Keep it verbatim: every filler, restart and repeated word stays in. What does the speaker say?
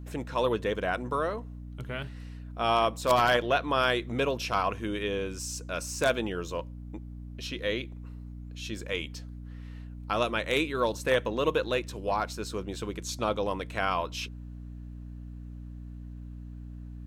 in Color with David Attenborough. Okay. Uh, so I let my middle child, who is uh, seven years old, is she eight? She's eight. I let my eight-year-old stay up a little bit late to watch this with me so we could snuggle on the couch.